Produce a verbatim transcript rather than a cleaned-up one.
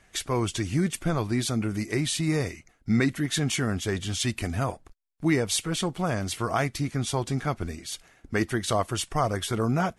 Exposed to huge penalties under the A C A, Matrix Insurance Agency can help. We have special plans for I T consulting companies. Matrix offers products that are not